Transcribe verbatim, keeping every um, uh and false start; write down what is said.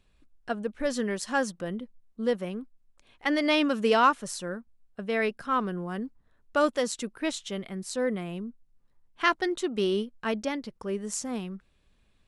of the prisoner's husband, living, and the name of the officer, a very common one, both as to Christian and surname, happened to be identically the same.